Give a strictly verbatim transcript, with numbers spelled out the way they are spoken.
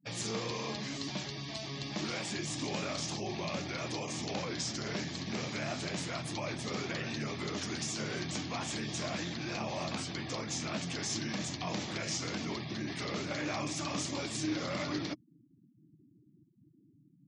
Es ist nur der Strom an, der dort vor euch steht. Ihr werdet verzweifeln, wenn ihr wirklich seht, was hinter ihm lauert, was mit Deutschland geschieht. Aufbrechen und biegen, den Austausch vollziehen.